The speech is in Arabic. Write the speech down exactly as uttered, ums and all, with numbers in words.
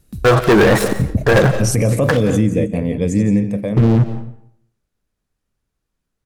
كده يعني. بس كانت فترة لذيذة، يعني لذيذ ان انت فاهم. مم.